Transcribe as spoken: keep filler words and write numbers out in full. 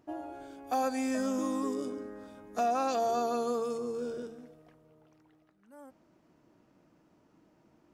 of you. Oh.